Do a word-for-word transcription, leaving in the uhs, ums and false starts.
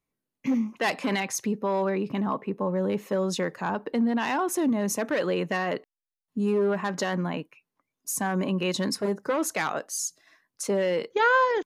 that connects people, where you can help people, really fills your cup. And then I also know separately that you have done like some engagements with Girl Scouts to yes.